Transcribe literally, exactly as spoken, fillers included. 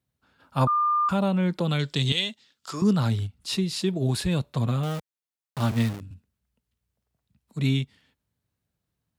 아 하란을 떠날 때에 그 나이 칠십오 세였더라. 아멘. 우리